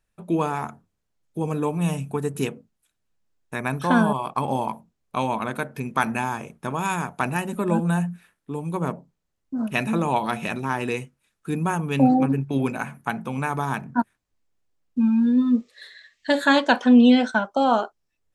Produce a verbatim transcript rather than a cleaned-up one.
กลัวกลัวมันล้มไงกลัวจะเจ็บจากนั้นก็ค่ะเอาออกเอาออกแล้วก็ถึงปั่นได้แต่ว่าปั่นได้นี่ก็ล้มนะล้มก็แบบแขนถลอกอะแขนลายเลยพื้นบ้านมันเป็นโอ้มันเป็นปูนอะปั่นตรงหน้าบ้าน ค่ะอืมคล้ายๆกับทางนี้เลยค่ะก็